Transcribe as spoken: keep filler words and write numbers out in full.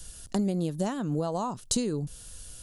and many of them well off, too.